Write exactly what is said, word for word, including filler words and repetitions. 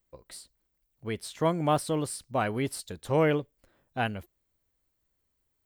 folks, with strong muscles by which to toil and